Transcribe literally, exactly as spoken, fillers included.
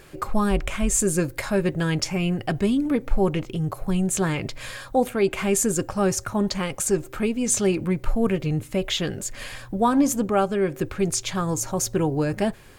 Acquired cases of COVID nineteen are being reported in Queensland. All three cases are close contacts of previously reported infections. One is the brother of the Prince Charles Hospital worker.